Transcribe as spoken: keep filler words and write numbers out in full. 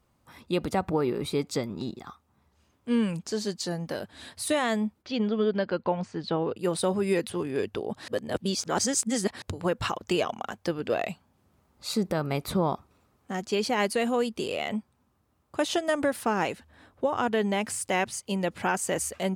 也比较不会有一些争议啊。嗯，这是真的。虽然进入那个公司之后，有时候会越做越多，老师日子不会跑掉嘛，对不对？是的，没错。那接下来最后一点 ，Question number five: What are the next steps in the process, and